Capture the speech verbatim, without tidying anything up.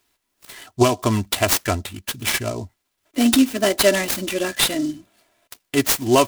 Welcome, Tess Gunty, to the show. Thank you for that generous introduction. It's lovely